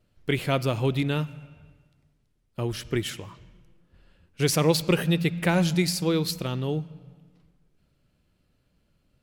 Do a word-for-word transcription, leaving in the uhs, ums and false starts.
Prichádza hodina a už prišla. Že sa rozprchnete každý svojou stranou